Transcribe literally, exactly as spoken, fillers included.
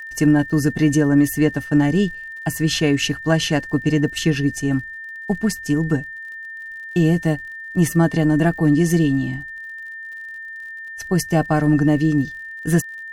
В темноту за пределами света фонарей, освещающих площадку перед общежитием, упустил бы. И это несмотря на драконье зрение. Спустя пару мгновений за